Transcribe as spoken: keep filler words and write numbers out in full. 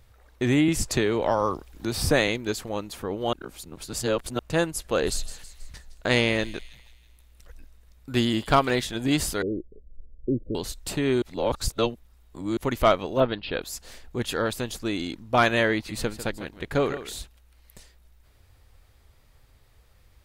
these two are the same. This one's for one, this helps in the tens place, and the combination of these three equals two locks, the forty-five eleven chips, which are essentially binary to seven segment decoders.